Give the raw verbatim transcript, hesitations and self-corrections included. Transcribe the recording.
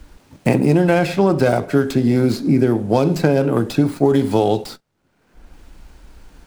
an international adapter to use either one ten or two forty volt